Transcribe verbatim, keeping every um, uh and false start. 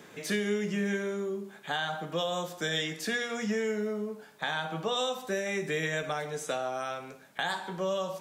To you, happy birthday to you, happy birthday dear Magnusson, happy birthday.